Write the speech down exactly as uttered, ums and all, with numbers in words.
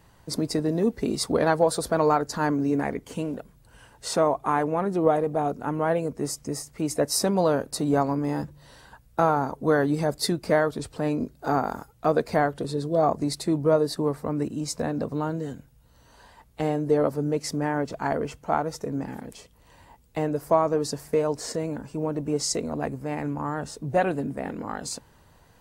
It's me to the new piece, where, and I've also spent a lot of time in the United Kingdom. So I wanted to write about, I'm writing this, this piece that's similar to Yellowman, uh, where you have two characters playing uh, other characters as well. These two brothers who are from the East End of London, and they're of a mixed marriage, Irish Protestant marriage. And the father is a failed singer. He wanted to be a singer like Van Morrison, better than Van Morrison.